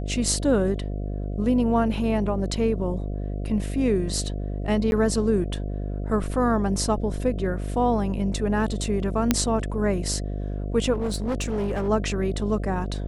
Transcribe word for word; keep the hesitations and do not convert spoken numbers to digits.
She stood, leaning one hand on the table, confused and irresolute, her firm and supple figure falling into an attitude of unsought grace, which it was literally a luxury to look at.